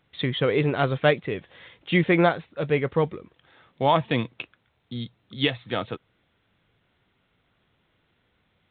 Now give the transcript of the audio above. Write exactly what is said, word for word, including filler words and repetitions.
to, so it isn't as effective. Do you think that's a bigger problem? Well, I think y- yes, the answer.